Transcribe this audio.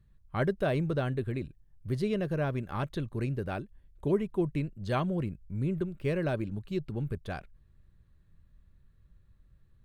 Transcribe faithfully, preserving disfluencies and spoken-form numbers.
அடுத்த ஐம்பது ஆண்டுகளில் விஜயநகராவின் ஆற்றல் குறைந்ததால் கோழிக்கோட்டின் ஜாமோரின் மீண்டும் கேரளாவில் முக்கியத்துவம் பெற்றார்.